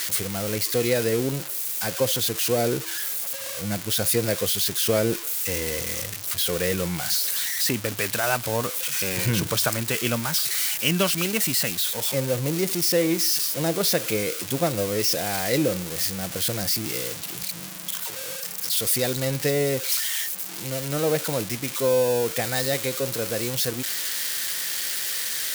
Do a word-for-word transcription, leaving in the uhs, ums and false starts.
confirmado la historia de un acoso sexual, una acusación de acoso sexual eh, sobre Elon Musk. Sí, perpetrada por eh, hmm. supuestamente Elon Musk en dos mil dieciséis. Ojo. En dos mil dieciséis, una cosa que tú cuando ves a Elon, es una persona así eh, socialmente, no, no lo ves como el típico canalla que contrataría un servicio.